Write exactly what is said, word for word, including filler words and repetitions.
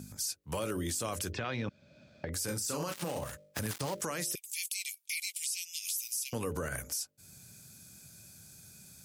buttery soft Italian eggs, and so much more. And it's all priced at fifty to eighty percent less than similar brands.